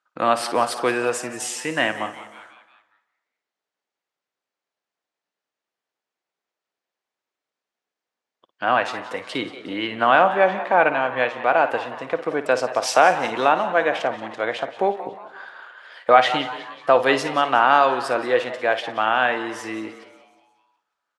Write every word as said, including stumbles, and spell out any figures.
Umas, umas coisas assim de cinema. Não, a gente tem que ir. E não é uma viagem cara, né? É uma viagem barata. A gente tem que aproveitar essa passagem e lá não vai gastar muito, vai gastar pouco. Eu acho que talvez em Manaus ali a gente gaste mais e